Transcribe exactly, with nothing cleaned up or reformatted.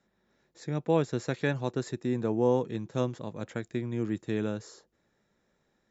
Singapore is the second hottest city in the world in terms of attracting new retailers